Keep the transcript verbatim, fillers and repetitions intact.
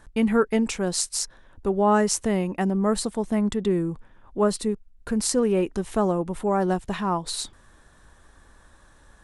In her interests, the wise thing and the merciful thing to do was to conciliate the fellow before I left the house.